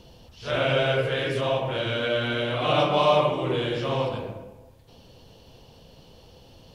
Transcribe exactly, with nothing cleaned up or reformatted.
Chef exemplaire, à moi vous légendaire.